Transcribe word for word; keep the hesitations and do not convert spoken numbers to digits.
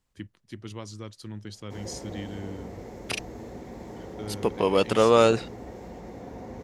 Tipo, tipo as bases de dados tu não tens de estar a inserir. Uh, Isso para uh, é trabalho.